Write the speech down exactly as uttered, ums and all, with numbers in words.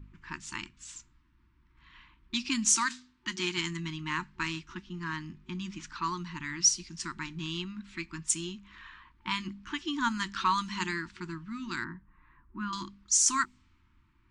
cut sites. You can sort the data in the Minimap by clicking on any of these column headers. You can sort by name, frequency, and clicking on the column header for the ruler will sort